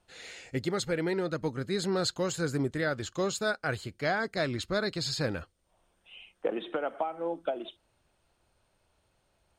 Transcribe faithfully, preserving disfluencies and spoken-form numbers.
Εκεί μας περιμένει ο ανταποκριτής μας Κώστας Δημητριάδης. Κώστα, αρχικά καλησπέρα και σε σένα. Καλησπέρα Πάνο, καλησπέρα.